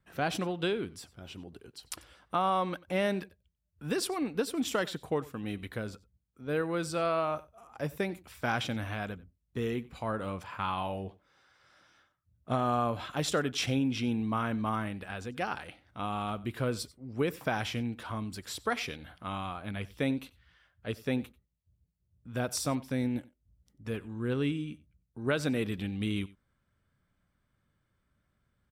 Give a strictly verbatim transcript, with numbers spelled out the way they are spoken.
Fashionable dudes. Fashionable dudes. Um, and this one, this one strikes a chord for me because there was, uh, I think fashion had a big part of how uh, I started changing my mind as a guy. Uh, because with fashion comes expression, uh, and I think, I think that's something that really resonated in me.